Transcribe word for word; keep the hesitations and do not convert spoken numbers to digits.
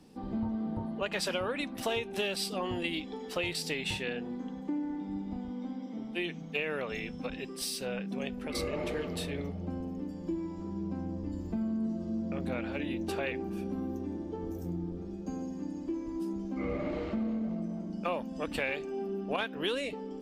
Like I said, I already played this on the PlayStation. Barely, but it's, uh, do I press enter to... Oh god, how do you type? Oh, okay. What? Really?